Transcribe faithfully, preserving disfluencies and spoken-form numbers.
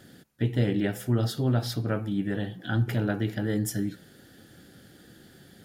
Petelia fu la sola a sopravvivere anche alla decadenza di